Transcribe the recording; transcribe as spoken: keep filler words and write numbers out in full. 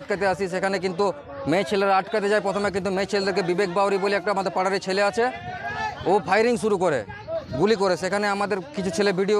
আটকাতে আসি সেখানে কিন্তু মেয়ে ছেলেরা আটকাতে যায়। প্রথমে কিন্তু মেয়ে ছেলেদেরকে বিবেক বাউরি বলে একটা আমাদের পাড়ার ছেলে আছে, ও ফায়ারিং শুরু করে গুলি করে। সেখানে আমাদের কিছু ছেলে ভিডিও